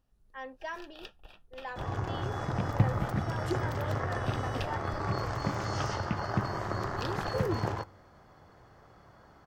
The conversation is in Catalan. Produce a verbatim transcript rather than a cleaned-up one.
En canvi, l'absis presenta una volta de